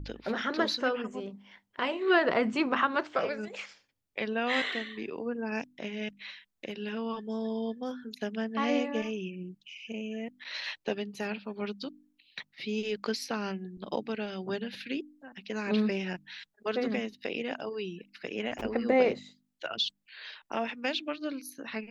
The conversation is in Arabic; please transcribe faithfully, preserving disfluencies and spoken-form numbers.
تقف- محمد تقصدي محمد؟ فوزي. ايوه القديم محمد فوزي. ال- اللي هو كان بيقول ع- آه، اللي هو ماما زمانها ايوه. جاي جاي. طب انت عارفة برضو في قصة عن أوبرا وينفري، أكيد امم. عارفاها. برضو عارفاها. كانت فقيرة قوي، فقيرة قوي، وبقت مبحبهاش. أشهر. أو مبحبهاش برضو الحاجات